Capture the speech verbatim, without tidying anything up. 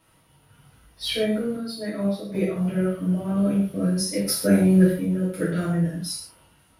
Strangulars may also be under hormonal influence, explaining the female predominance.